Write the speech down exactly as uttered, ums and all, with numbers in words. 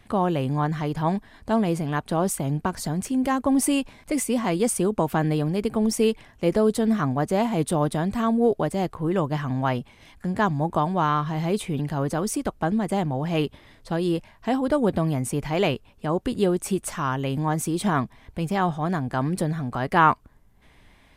個離岸系統。當你成立咗成百上千家公司，即使係一小部分利用呢啲公司嚟到進行或者係助長貪污或者係賄賂嘅行為，更加唔好講話係喺全球走私毒品或者係武器。所以喺好多活動人士睇嚟，有必要徹查離岸市場，並且有可能咁進行改革。